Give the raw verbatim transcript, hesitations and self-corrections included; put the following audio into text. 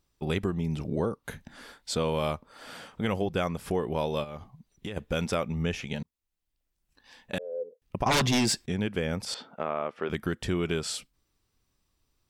labor means work. So uh, we're going to hold down the fort while, uh, yeah, Ben's out in Michigan. And apologies in advance uh, for the gratuitous